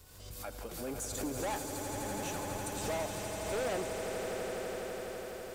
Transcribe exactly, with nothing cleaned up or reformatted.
I put links to that in the show notes as well. And